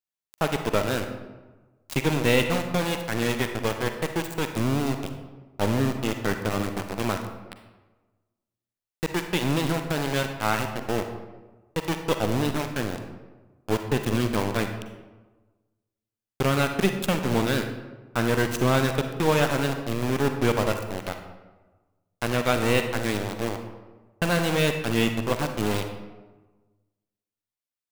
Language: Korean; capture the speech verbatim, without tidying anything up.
하기보다는 지금 내 형편이 자녀에게 그것을 해줄 수 있는지 없는지 결정하는 경우도 많습니다. 해줄 수 있는 형편이면 다 해주고 해줄 수 없는 형편이면 못 해주는 경우가 있습니다. 그러나 크리스천 부모는 자녀를 주 안에서 키워야 하는 임무를 부여받았습니다. 자녀가 내 자녀이고 하나님의 자녀이기도 하기에